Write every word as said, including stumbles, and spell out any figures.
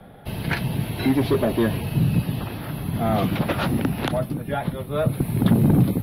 You just sit back here. Um, watching the jack goes up.